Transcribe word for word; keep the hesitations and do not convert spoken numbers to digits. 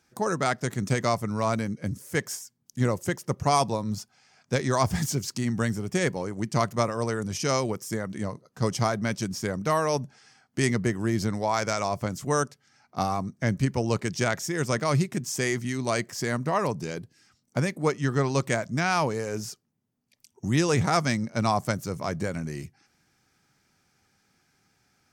quarterback that can take off and run and, and fix, you know, fix the problems that your offensive scheme brings to the table. We talked about it earlier in the show with Sam, you know, Coach Hyde mentioned Sam Darnold being a big reason why that offense worked. Um, and people look at Jack Sears like, oh, he could save you like Sam Darnold did. I think what you're going to look at now is really having an offensive identity.